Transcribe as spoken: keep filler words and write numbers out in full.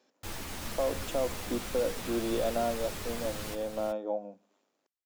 Paul Chau Peter Juliana Yasin and Emma Yong